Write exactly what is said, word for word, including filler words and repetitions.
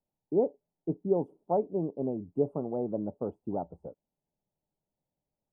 it it feels frightening in a different way than the first two episodes.